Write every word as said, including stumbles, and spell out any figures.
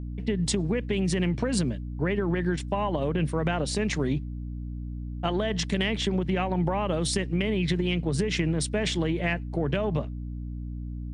to whippings and imprisonment. Greater rigors followed, and for about a century, alleged connection with the Alumbrado sent many to the Inquisition, especially at Cordoba.